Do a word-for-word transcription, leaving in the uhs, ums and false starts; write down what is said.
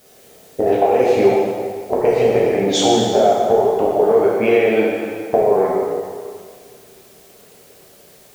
en el colegio, porque hay gente que te insulta por tu color de piel, por